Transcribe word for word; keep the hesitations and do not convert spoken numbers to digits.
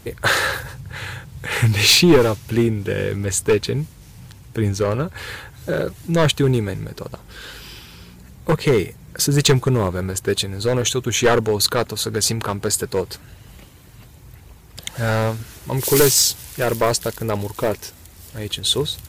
deși era plin de mesteceni prin zonă, nu a știut nimeni metoda. Ok, să zicem că nu avem mesteceni în zonă și totuși iarbă uscată o să găsim cam peste tot. Am cules iarba asta când am urcat aici în sus